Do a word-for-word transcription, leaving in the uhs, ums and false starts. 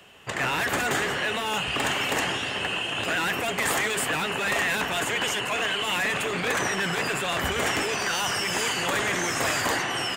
Der Anfang ist immer, von Anfang des Videos lang, weil der Pazifische kommt dann immer halt so mit in der Mitte, so ab fünf Minuten, acht Minuten, neun Minuten.